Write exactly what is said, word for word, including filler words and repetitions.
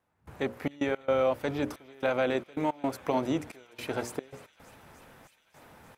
Et puis, euh, en fait, j'ai trouvé la vallée tellement splendide que je suis resté.